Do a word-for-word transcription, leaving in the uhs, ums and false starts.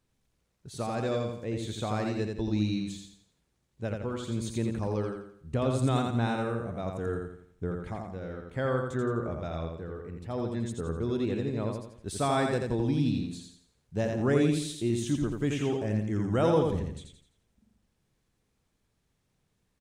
the side of a society that believes that a person's skin color does not matter about their their their character, about their intelligence, their ability, anything else. The side that believes that race is superficial and irrelevant